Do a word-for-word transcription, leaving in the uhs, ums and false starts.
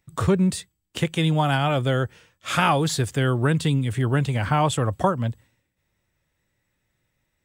couldn't kick anyone out of their house if they're renting, if you're renting a house or an apartment.